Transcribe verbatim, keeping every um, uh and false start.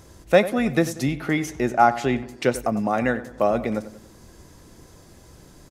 Thankfully, this decrease is actually just a minor bug in the